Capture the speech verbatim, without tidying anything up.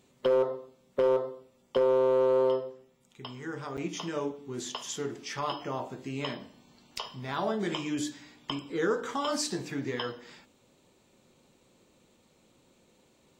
Can you hear how each note was sort of chopped off at the end? Now I'm going to use the air constant through there